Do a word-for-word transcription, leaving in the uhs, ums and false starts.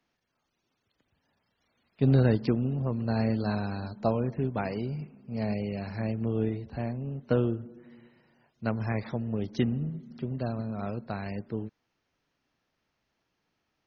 Kính thưa thầy chúng, hôm nay là tối thứ Bảy, ngày hai mươi tháng tư năm hai không một chín. Chúng ta đang ở tại tu